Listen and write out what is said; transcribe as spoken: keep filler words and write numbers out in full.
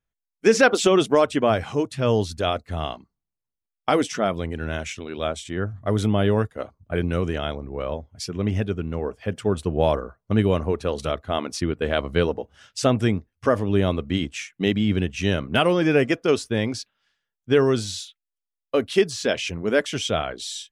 This episode is brought to you by Hotels dot com. I was traveling internationally last year. I was in Mallorca. I didn't know the island well. I said, let me head to the north, head towards the water. Let me go on Hotels dot com and see what they have available. Something preferably on the beach, maybe even a gym. Not only did I get those things, there was a kids session with exercise